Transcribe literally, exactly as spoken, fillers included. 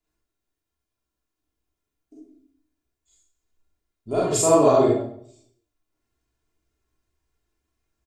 لا مش صعبة أوي.